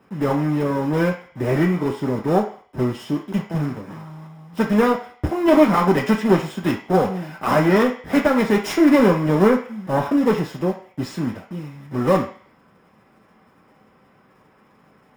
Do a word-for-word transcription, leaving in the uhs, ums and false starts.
명령을 내린 것으로도 볼 수 있다는 거예요. 그래서 그냥 폭력을 가하고 내쫓은 것일 수도 있고 네. 아예 회당에서의 출교 명령을 음. 어, 한 것일 수도 있습니다. 예. 물론